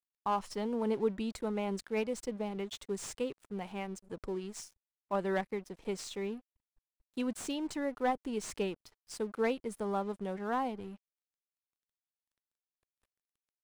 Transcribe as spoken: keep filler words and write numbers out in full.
Often, when it would be to a man's greatest advantage to escape from the hands of the police, or the records of history, he would seem to regret the escape, so great is the love of notoriety.